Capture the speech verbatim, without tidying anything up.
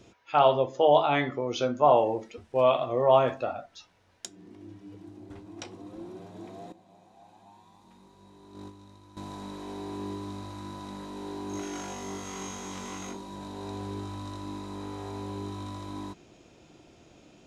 how the four angles involved were arrived at.